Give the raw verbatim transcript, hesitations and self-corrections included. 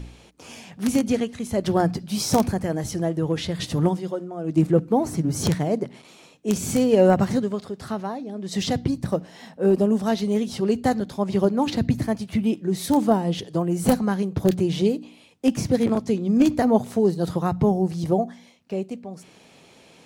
Vous êtes directrice adjointe du Centre international de recherche sur l'environnement et le développement, c'est le CIRED. Et c'est à partir de votre travail, hein, de ce chapitre euh, dans l'ouvrage générique sur l'état de notre environnement, chapitre intitulé « Le sauvage dans les aires marines protégées, expérimenter une métamorphose de notre rapport au vivant » qu'a été pensé.